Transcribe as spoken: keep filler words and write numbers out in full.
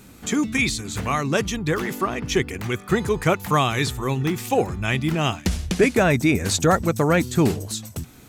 Two pieces of our legendary fried chicken with crinkle-cut fries for only four ninety-nine. Big ideas start with the right tools.